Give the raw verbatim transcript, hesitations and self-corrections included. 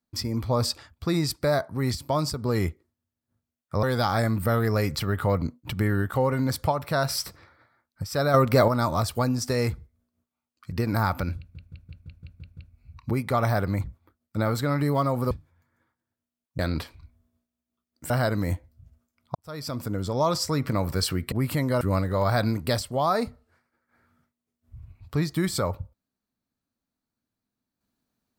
eighteen plus. Please bet responsibly. Sorry that I am very late to record to be recording this podcast. I said I would get one out last Wednesday. It didn't happen. Week got ahead of me, and I was going to do one over the weekend. Ahead of me. I'll tell you something. There was a lot of sleeping over this weekend. Weekend got. If you want to go ahead and guess why, please do so.